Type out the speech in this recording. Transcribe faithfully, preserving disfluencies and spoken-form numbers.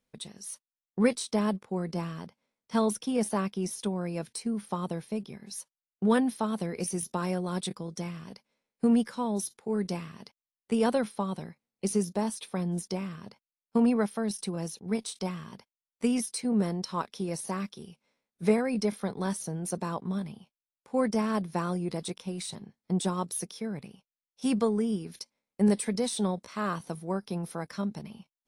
Rich Dad, Poor Dad tells Kiyosaki's story of two father figures. One father is his biological dad, whom he calls Poor Dad. The other father is his best friend's dad, whom he refers to as Rich Dad. These two men taught Kiyosaki very different lessons about money. Poor Dad valued education and job security. He believed in the traditional path of working for a company.